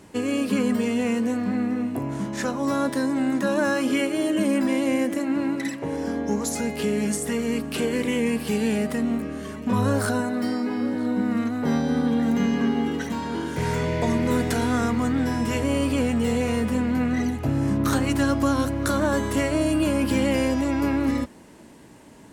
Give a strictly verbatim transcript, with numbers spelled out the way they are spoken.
неге менің жауладың да елемедің, осы кезде керек едің маған. Ұнатамын деген едің, қайда баққа тең